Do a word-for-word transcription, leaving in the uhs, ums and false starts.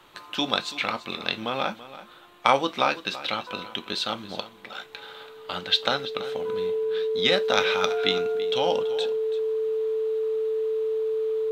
too much trouble in my life. I would like this trouble to be somewhat like understandable for me, yet I have been taught